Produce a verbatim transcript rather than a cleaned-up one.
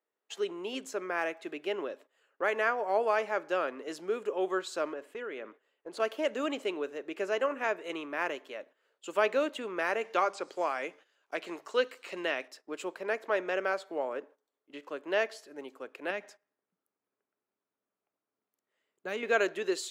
actually need some Matic to begin with. Right now, all I have done is moved over some Ethereum, and so I can't do anything with it because I don't have any Matic yet. So if I go to matic.supply, I can click connect, which will connect my MetaMask wallet. You just click next, and then you click connect. Now you got to do this